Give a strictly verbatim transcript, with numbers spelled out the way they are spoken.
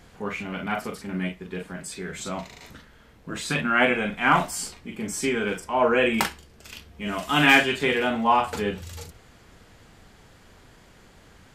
portion of it, and that's what's going to make the difference here. So we're sitting right at an ounce. You can see that it's already, you know, unagitated, unlofted.